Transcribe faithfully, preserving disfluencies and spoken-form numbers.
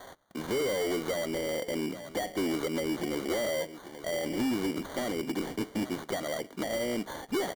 Zero was on there, and that dude was amazing as well. And he was even funny because he was kind of like, man, yeah,